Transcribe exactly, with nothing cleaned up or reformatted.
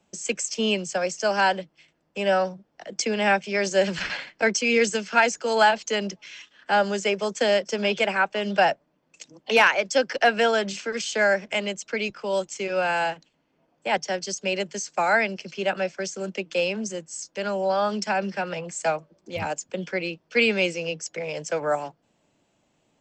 sixteen. So I still had, you know, two and a half years of, or two years of high school left, and um, was able to, to make it happen. But yeah, it took a village for sure. And it's pretty cool to, uh, yeah, to have just made it this far and compete at my first Olympic Games. It's been a long time coming. So yeah, it's been pretty, pretty amazing experience overall.